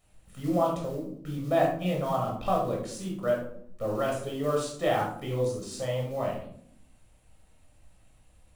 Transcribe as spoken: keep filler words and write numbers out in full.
If you want to be let in on a public secret, the rest of your staff feels the same way.